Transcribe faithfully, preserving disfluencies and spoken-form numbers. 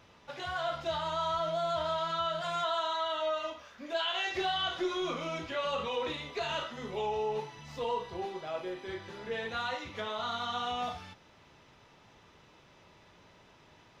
そっと撫でてくれないか